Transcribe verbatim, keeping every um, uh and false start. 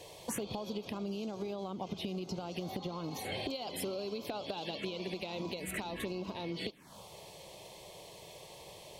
Positive coming in, a real um, opportunity today against the Giants. Yeah, absolutely. We felt that at the end of the game against Carlton. Um,